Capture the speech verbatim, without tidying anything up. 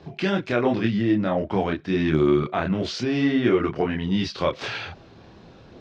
Aucun calendrier n'a encore été euh, annoncé. Euh, Le Premier ministre